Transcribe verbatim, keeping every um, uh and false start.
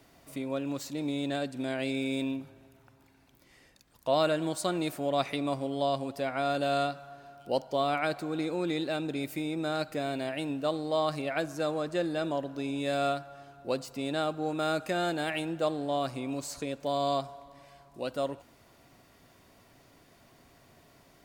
والمسلمين أجمعين. قال المصنف رحمه الله تعالى: والطاعة لأولي الأمر فيما كان عند الله عز وجل مرضيا، واجتناب ما كان عند الله مسخطا، وترك